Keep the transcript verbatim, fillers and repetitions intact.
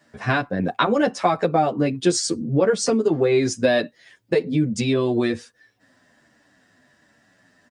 happened. I want to talk about like just what are some of the ways that that you deal with